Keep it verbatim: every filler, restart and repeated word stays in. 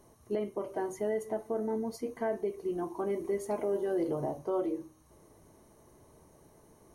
La importancia de esta forma musical declinó con el desarrollo del oratorio.